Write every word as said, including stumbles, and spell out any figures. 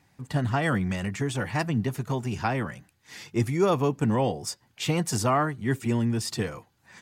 ten hiring managers are having difficulty hiring. If you have open roles, chances are you're feeling this too.